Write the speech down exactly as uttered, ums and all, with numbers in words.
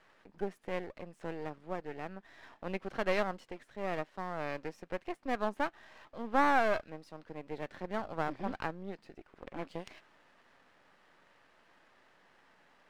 Gospel and Soul, la voix de l'âme. On écoutera d'ailleurs un petit extrait à la fin euh, de ce podcast, mais avant ça, on va, euh, même si on le connaît déjà très bien, on va apprendre mm-hmm. à mieux te découvrir. Ok.